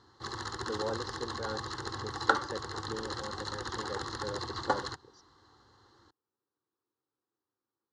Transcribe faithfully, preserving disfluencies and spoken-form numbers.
The Wollaston branch is set to being on the National Register of Historic Places.